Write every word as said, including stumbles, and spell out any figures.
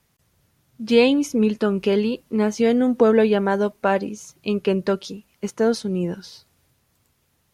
James Milton Kelly nació en un pueblo llamado Paris, en Kentucky, Estados Unidos.